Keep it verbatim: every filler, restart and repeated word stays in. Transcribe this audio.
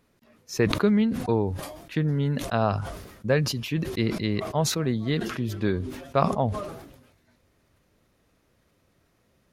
Cette commune au culmine à d'altitude et est ensoleillée plus de par an.